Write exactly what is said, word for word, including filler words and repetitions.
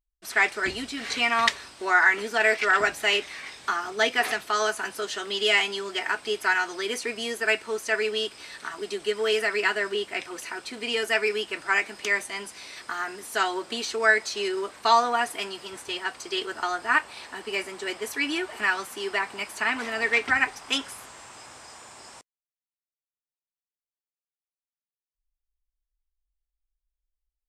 Subscribe to our YouTube channel or our newsletter through our website. Uh, like us and follow us on social media, and you will get updates on all the latest reviews that I post every week. Uh, we do giveaways every other week. I post how-to videos every week and product comparisons. Um, so be sure to follow us, and you can stay up to date with all of that. I hope you guys enjoyed this review, and I will see you back next time with another great product. Thanks!